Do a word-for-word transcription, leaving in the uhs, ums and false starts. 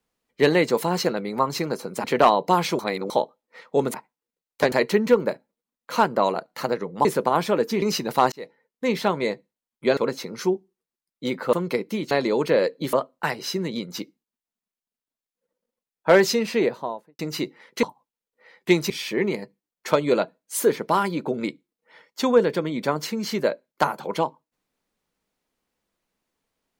人类就发现了冥王星的存在。直到八十五万年后，我们才但才真正的看到了它的容貌。这次跋涉了惊喜的发现，那上面原来留了情书，一颗封给地球，还留着一颗爱心的印记。而新视野号飞行器这并且十年穿越了四十八亿公里，就为了这么一张清晰的大头照。